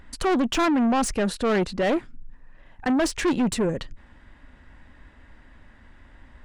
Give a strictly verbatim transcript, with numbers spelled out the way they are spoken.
has told a charming Moscow story today, and must treat you to it.